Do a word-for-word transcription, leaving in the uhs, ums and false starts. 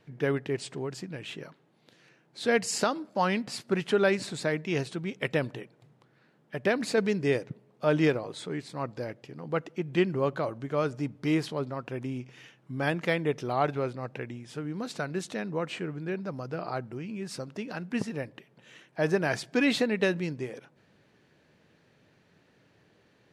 It gravitates towards inertia. So at some point, spiritualized society has to be attempted. Attempts have been there earlier also. It's not that, you know, but it didn't work out because the base was not ready. Mankind at large was not ready. So we must understand what Sri Aurobindo and the mother are doing is something unprecedented. As an aspiration, it has been there.